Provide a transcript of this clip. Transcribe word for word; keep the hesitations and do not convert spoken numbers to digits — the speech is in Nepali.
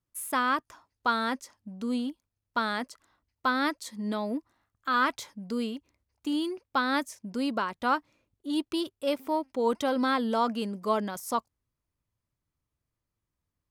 सात पाँच दुई पाँच पाँच नौ आठ दुई तिन पाँच दुईबाट इपिएफओ पोर्टलमा लगइन गर्न सक्छु